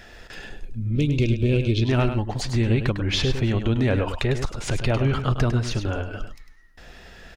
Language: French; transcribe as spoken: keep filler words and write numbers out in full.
Mengelberg est généralement considéré comme le chef ayant donné à l'orchestre sa carrure internationale.